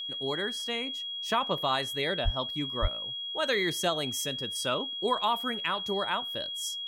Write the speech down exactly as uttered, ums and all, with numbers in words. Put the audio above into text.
order stage, Shopify's there to help you grow. Whether you're selling scented soap or offering outdoor outfits,